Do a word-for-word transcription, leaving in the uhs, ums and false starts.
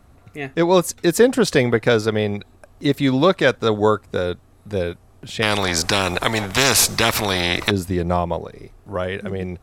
Yeah. It, well, it's it's interesting because I mean, if you look at the work that that Shanley's done, I mean, this definitely is the anomaly, right? I mean,